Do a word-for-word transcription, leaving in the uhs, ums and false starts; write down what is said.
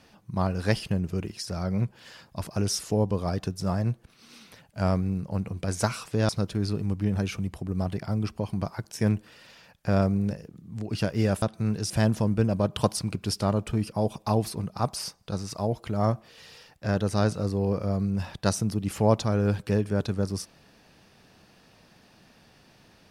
mal rechnen, würde ich sagen, auf alles vorbereitet sein. Ähm, und, und bei Sachwert natürlich so, Immobilien hatte ich schon die Problematik angesprochen, bei Aktien, ähm, wo ich ja eher ist Fan von bin, aber trotzdem gibt es da natürlich auch Aufs und Abs, das ist auch klar. Äh, das heißt also, ähm, das sind so die Vorteile, Geldwerte versus